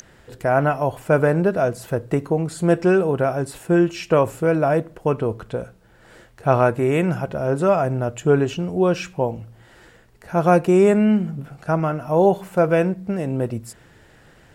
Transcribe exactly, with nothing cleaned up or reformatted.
Gerne auch verwendet als Verdickungsmittel oder als Füllstoff für Leitprodukte. Carrageen hat also einen natürlichen Ursprung. Carrageen kann man auch verwenden in Medizin.